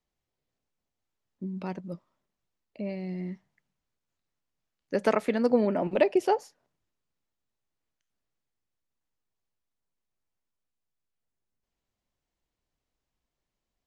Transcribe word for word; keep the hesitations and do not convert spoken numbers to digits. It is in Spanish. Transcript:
Un bardo. Eh, ¿te estás refiriendo como un hombre, quizás?